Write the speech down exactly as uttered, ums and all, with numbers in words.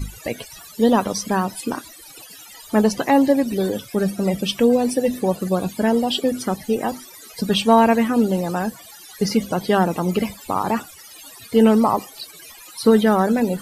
Vi lärde oss rädsla. Men desto äldre vi blir och desto mer förståelse vi får för våra föräldrars utsatthet, så försvarar vi handlingarna i syfte att göra dem greppbara. Det är normalt. Så gör människor.